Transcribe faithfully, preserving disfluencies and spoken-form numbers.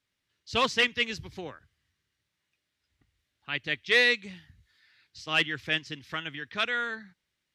So same thing as before. High-tech jig. Slide your fence in front of your cutter.